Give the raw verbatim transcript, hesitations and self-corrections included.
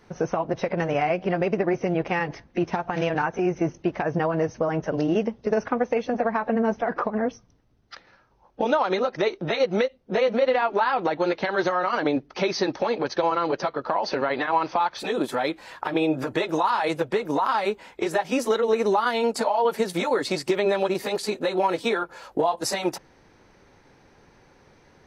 To solve the chicken and the egg. You know, maybe the reason you can't be tough on neo-Nazis is because no one is willing to lead. Do those conversations ever happen in those dark corners? Well, no. I mean, look, they, they admit they admit it out loud, like when the cameras aren't on. I mean, case in point, what's going on with Tucker Carlson right now on Fox News, right? I mean, the big lie, the big lie is that he's literally lying to all of his viewers. He's giving them what he thinks he, they want to hear, while at the same time